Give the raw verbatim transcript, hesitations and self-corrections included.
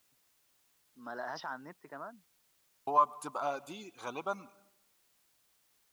ما لقاهاش على النت كمان؟ هو بتبقى دي غالبًا